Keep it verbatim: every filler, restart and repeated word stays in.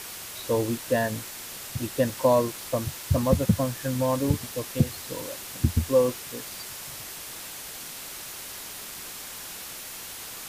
So we can we can call some some other function models. Okay, so I can close this.